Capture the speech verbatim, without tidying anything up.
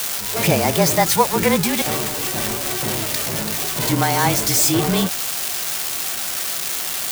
Okay, I guess that's what we're gonna do to... Do my eyes deceive me?